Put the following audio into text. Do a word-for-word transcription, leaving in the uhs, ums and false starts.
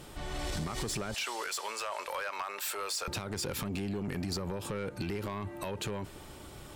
Markus Leitschuh ist unser und euer Mann fürs Tagesevangelium in dieser Woche, Lehrer, Autor.